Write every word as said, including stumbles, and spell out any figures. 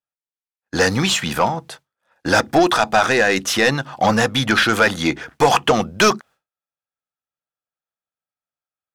La nuit suivante, l'apôtre apparaît à Étienne en habit de chevalier, portant deux